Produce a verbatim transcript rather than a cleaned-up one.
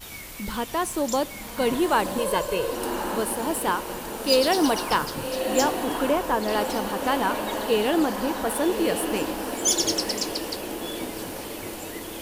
भातासोबत कढी वाढली जाते व सहसा केरळ मट्टा या उकड्या तांदळाच्या भाताला केरळमध्ये पसंती असते.